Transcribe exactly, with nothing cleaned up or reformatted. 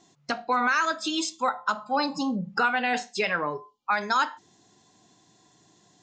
The formalities for appointing governors general are not